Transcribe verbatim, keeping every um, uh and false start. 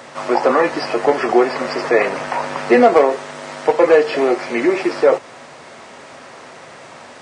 вы становитесь в таком же горестном состоянии. И наоборот, попадает человек смеющийся,